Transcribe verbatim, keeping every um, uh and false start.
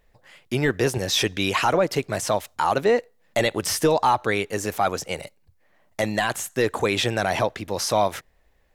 in your business should be, how do I take myself out of it and it would still operate as if I was in it? And that's the equation that I help people solve.